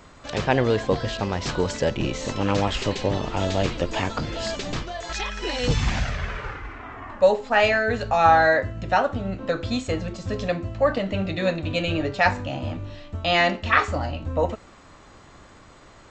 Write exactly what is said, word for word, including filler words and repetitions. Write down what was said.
I kind of really focused on my school studies. When I watch football, I like the Packers. Both players are developing their pieces, which is such an important thing to do in the beginning of the chess game, and castling. Both